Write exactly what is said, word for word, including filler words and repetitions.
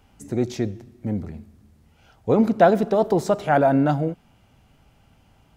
stretched membrane. ويمكن تعريف التوتر السطحي على أنه